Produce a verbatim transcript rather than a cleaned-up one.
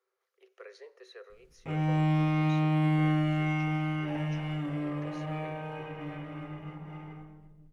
Il presente servizio è